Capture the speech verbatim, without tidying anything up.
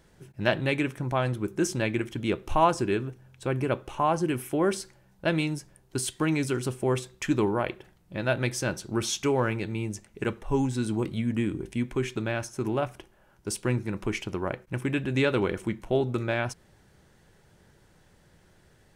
And that negative combines with this negative to be a positive, so I'd get a positive force. That means the spring exerts a force to the right. And that makes sense. Restoring, it means it opposes what you do. If you push the mass to the left, the spring's going to push to the right. And if we did it the other way, if we pulled the mass